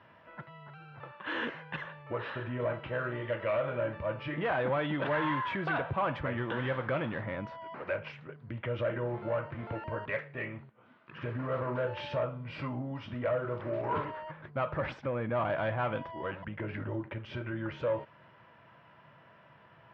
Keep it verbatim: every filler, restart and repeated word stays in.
What's the deal? I'm carrying a gun and I'm punching? Yeah, why are you why are you choosing to punch when you when you have a gun in your hands? That's because I don't want people predicting. Have you ever read Sun Tzu's The Art of War? Not personally, no, I, I haven't. Right, because you don't consider yourself